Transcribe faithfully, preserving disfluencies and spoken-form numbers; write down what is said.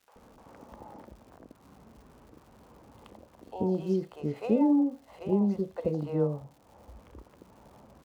индийский фильм фильм беспредел